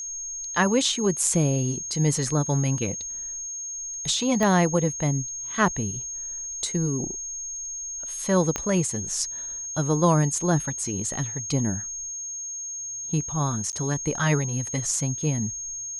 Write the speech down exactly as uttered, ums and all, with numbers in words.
I wish you would say to Missus Lovell Mingott, she and I would have been happy to fill the places of the Lawrence Leffertses at her dinner." He paused to let the irony of this sink in.